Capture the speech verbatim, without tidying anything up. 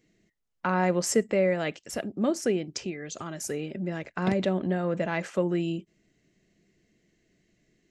I will sit there like mostly in tears, honestly, and be like, I don't know that I fully